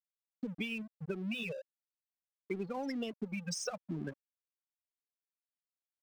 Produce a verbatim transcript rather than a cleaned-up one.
to be the meal. It was only meant to be the supplement.